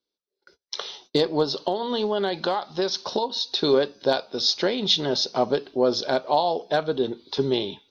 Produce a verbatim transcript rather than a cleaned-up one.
It was only when I got this close to it that the strangeness of it was at all evident to me.